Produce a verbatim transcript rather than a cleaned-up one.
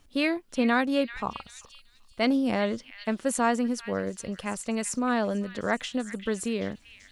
Here Thénardier paused. Then he added, emphasizing his words and casting a smile in the direction of the brazier,